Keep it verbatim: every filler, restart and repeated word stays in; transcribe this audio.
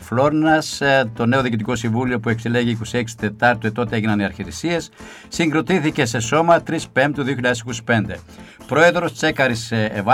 Φλόρινας, το νέο Διοικητικό Συμβούλιο που εξελέγει είκοσι έξι Τετάρτου, τότε έγιναν οι αρχιερεσίες, συγκροτήθηκε σε σώμα τρεις Πέμπτου δύο χιλιάδες είκοσι πέντε. Πρόεδρος Τσέκαρης